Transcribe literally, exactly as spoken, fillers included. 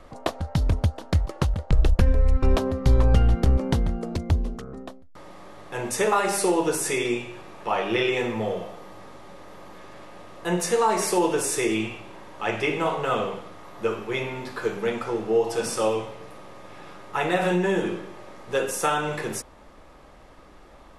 Until I Saw the Sea by Lillian Moore. Until I saw the sea, I did not know that wind could wrinkle water so. I never knew that sun could